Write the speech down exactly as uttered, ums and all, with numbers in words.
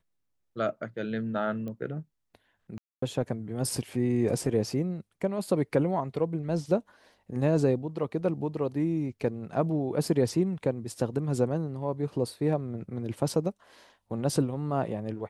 لا، اكلمنا عنه كده. باشا كان بيمثل فيه آسر ياسين. كانوا اصلا بيتكلموا عن تراب الماس ده، ان هي زي بودرة كده. البودرة دي كان ابو آسر ياسين كان بيستخدمها زمان ان هو بيخلص فيها من من الفسدة، والناس اللي هم يعني